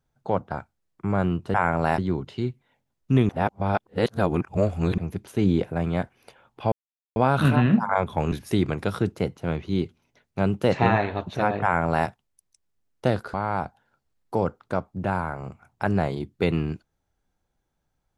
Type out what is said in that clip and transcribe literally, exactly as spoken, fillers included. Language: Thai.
กดอ่ะมันจะจางแล้วอยู่ที่หนึ่งแล้วว่าเอ๊ะแต่วันของของถึงสิบสี่อะไรเงี้ยเพราะว่าค่าอือหือกลางของสิบสี่มันก็คือเจ็ดใช่ไหมพี่งั้นเจ็ดใช่นี่มันครับใช่ เป็นค่ากลางแล้วแต่ว่ากดกับด่างอันไหนเป็น